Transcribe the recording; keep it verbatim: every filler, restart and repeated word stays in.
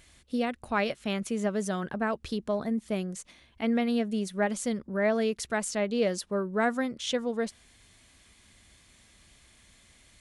He had quiet fancies of his own about people and things, and many of these reticent, rarely expressed ideas were reverent, chivalrous.